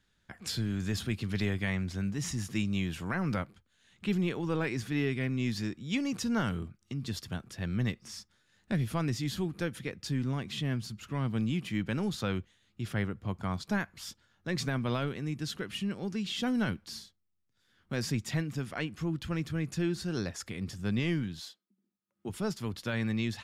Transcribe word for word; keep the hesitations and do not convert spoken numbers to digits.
Back to This Week in Video Games, and this is the news roundup, giving you all the latest video game news that you need to know in just about ten minutes. Now, if you find this useful, don't forget to like, share and subscribe on YouTube and also your favourite podcast apps. Links down below in the description or the show notes. Well, it's the tenth of April twenty twenty-two, so let's get into the news. Well, first of all, today in the news,